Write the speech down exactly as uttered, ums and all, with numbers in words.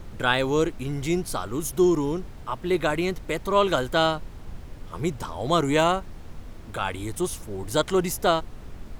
Driver engine चालूच दवरून आपले गाडयेंत पेत्रोल घालता. आमी धांव मारूया? गाडयेचो स्फोट जातलो दिसता.